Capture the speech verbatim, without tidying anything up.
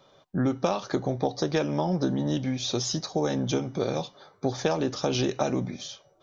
Le parc comporte également des minibus Citroën Jumper pour faire les trajets Allobus.